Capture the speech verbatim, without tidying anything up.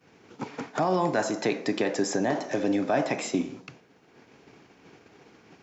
How long does it take to get to Sennett Avenue by taxi?